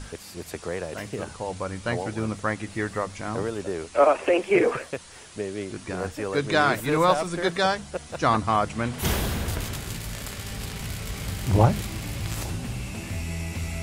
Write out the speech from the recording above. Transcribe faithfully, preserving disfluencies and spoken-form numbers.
It's it's a great idea. Thanks for the call, buddy. Thanks for doing the Frankie Teardrop Challenge. I really do. Uh, thank you. Maybe. Good guy. Good like guy. You know who else after? is a good guy? John Hodgman. What?